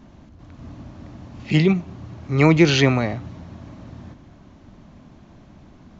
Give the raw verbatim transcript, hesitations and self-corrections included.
фильм неудержимые